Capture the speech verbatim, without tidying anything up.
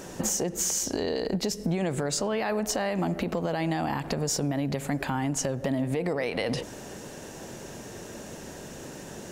It's, it's uh, just universally, I would say, among people that I know, activists of many different kinds have been invigorated